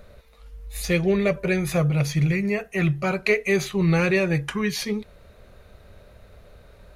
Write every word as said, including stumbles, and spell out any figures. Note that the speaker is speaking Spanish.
Según la prensa brasileña, el parque es un área de cruising.